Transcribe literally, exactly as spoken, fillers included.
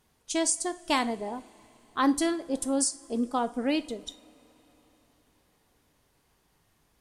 Chester, Canada, until it was incorporated.